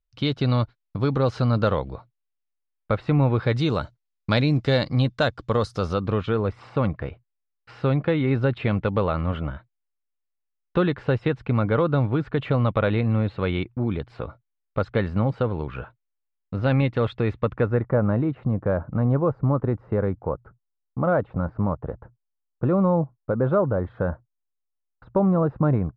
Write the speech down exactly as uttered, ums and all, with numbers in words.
Кетину, выбрался на дорогу. По всему выходило, Маринка не так просто задружилась с Сонькой. Сонька ей зачем-то была нужна. Толик с соседским огородом выскочил на параллельную своей улицу, поскользнулся в луже. Заметил, что из-под козырька наличника на него смотрит серый кот. Мрачно смотрит. Плюнул, побежал дальше. Вспомнилась Маринка.